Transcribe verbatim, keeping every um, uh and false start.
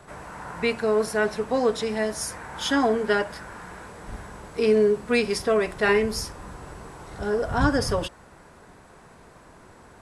because anthropology has shown that in prehistoric times uh, other social